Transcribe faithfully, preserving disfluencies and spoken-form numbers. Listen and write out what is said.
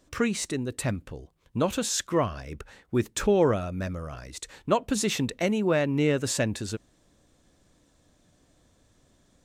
priest in the temple, not a scribe with Torah memorized, not positioned anywhere near the centers of